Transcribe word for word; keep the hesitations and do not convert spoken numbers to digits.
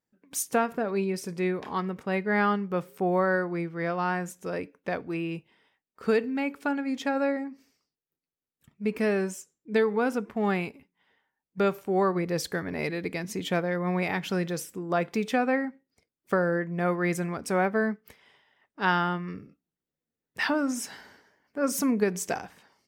stuff that we used to do on the playground before we realized like that we could make fun of each other, because there was a point before we discriminated against each other when we actually just liked each other for no reason whatsoever. Um, that was, that was some good stuff.